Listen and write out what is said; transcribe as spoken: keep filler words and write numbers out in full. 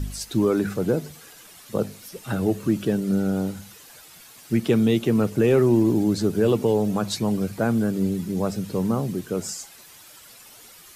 it's too early for that. But I hope we can uh, we can make him a player who, who is available much longer time than he, he was until now, because